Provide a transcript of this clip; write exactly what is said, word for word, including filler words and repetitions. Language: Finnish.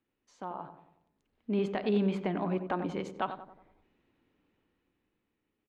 saa niistä ihmisten ohittamisista